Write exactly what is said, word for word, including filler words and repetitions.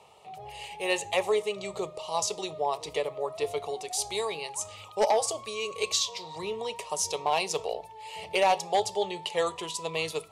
It has everything you could possibly want to get a more difficult experience, while also being extremely customizable. It adds multiple new characters to the maze with